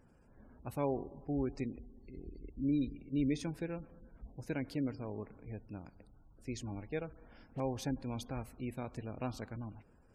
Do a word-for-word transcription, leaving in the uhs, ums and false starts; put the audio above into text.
að þá búið til ný, ný misjón fyrir hann og þegar hann kemur þá úr hérna, því sem hann var að gera, þá sendum við hann stað í það til að rannsaka nánar.